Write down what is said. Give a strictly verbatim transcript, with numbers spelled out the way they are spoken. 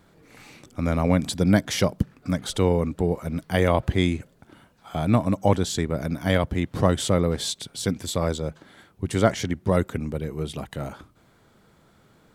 And then I went to the next shop next door and bought an A R P, uh, not an Odyssey, but an A R P Pro Soloist synthesizer, which was actually broken, but it was like a